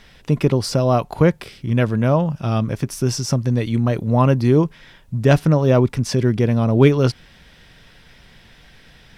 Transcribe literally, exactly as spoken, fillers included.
I think it'll sell out quick. You never know. Um, if it's this is something that you might want to do, definitely I would consider getting on a wait list.